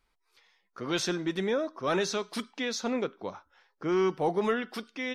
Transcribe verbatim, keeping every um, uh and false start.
그것을 믿으며 그 안에서 굳게 서는 것과 그 복음을 굳게